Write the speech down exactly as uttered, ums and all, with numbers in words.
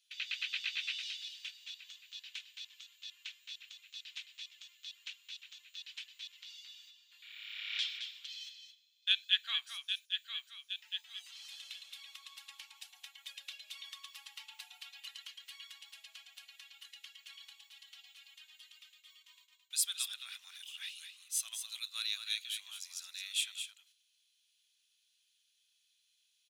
بسم الله الرحمن الرحیم. سلام و درود بر یکایک شما عزیزان شنونده.